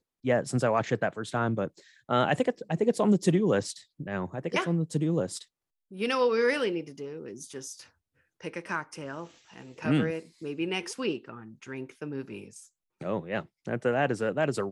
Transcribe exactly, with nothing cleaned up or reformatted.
yet since I watched it that first time, but uh, I think it's I think it's on the to-do list now. I think yeah. it's on the to-do list. You know what we really need to do is just pick a cocktail and cover mm. it maybe next week on Drink the Movies. Oh yeah, that that is a that is a